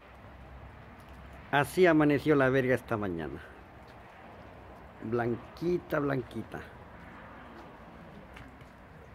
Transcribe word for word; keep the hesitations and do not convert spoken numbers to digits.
Así amaneció la verga esta mañana. Blanquita, blanquita.